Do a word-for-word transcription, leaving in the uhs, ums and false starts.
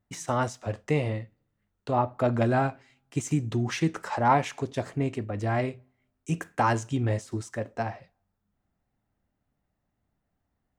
साँस भरते हैं, तो आपका गला किसी दूषित खराश को चखने के बजाय एक ताज़गी महसूस करता है।